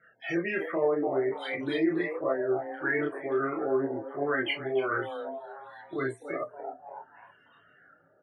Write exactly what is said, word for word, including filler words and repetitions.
Heavier crawling weights may require three and a quarter or even four inch bores with uh,